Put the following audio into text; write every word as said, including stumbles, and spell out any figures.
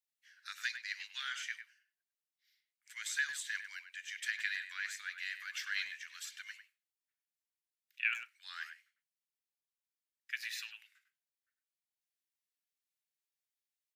I think the whole issue, from a sales standpoint, did you take any advice that I gave by Train? Did you listen to me? Yeah. Why? Because he sold.